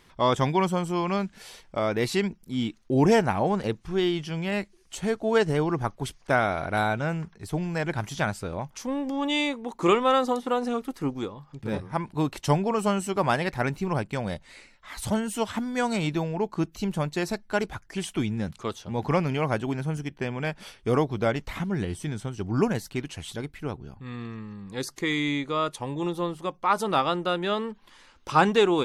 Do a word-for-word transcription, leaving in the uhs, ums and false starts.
어, 정근우 선수는 어, 내심 이 올해 나온 에프에이 중에 최고의 대우를 받고 싶다라는 속내를 감추지 않았어요. 충분히 뭐 그럴 만한 선수라는 생각도 들고요. 네, 한, 그 정근우 선수가 만약에 다른 팀으로 갈 경우에 선수 한 명의 이동으로 그 팀 전체의 색깔이 바뀔 수도 있는 그렇죠. 뭐 그런 능력을 가지고 있는 선수이기 때문에 여러 구단이 탐을 낼 수 있는 선수죠. 물론 에스케이도 절실하게 필요하고요. 음, 에스케이가 정근우 선수가 빠져나간다면 반대로